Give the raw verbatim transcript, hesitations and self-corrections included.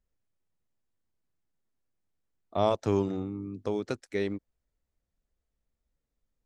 Ờ, thường tôi thích game